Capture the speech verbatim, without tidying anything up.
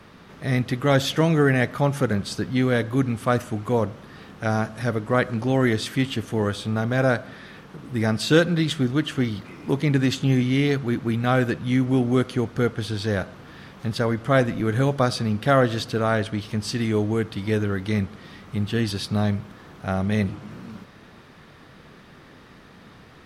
and to grow stronger in our confidence that you, our good and faithful God, uh, have a great and glorious future for us. And no matter the uncertainties with which we look into this new year, we, we know that you will work your purposes out. And so we pray that you would help us and encourage us today as we consider your word together again. In Jesus' name, amen.